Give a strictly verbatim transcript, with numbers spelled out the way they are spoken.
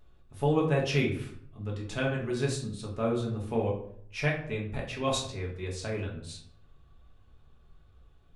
The fall of their chief and the determined resistance of those in the fort checked the impetuosity of the assailants.